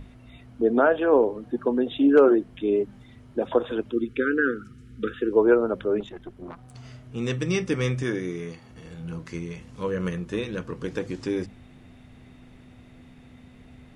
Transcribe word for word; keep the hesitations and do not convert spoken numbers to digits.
de mayo, estoy convencido de que la Fuerza Republicana va a ser gobierno de la provincia de Tucumán. Independientemente de lo que, obviamente, la propuesta que ustedes